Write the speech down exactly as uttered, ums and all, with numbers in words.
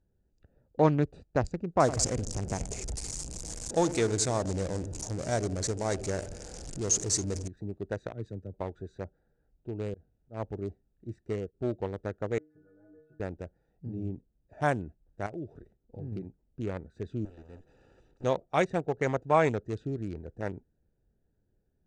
on nyt tässäkin paikassa erittäin tärkeää. Oikeuden saaminen on, on äärimmäisen vaikea, jos esimerkiksi niin kuin tässä Aisan tapauksessa tulee naapuri iskee puukolla tai veitsellä sydäntä, mm. niin hän, tämä uhri, onkin mm. pian se syyllinen. No Aisan kokemat vainot ja syrjinnät hän